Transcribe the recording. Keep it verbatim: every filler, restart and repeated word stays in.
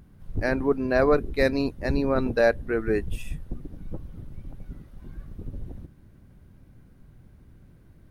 And would never deny anyone that privilege.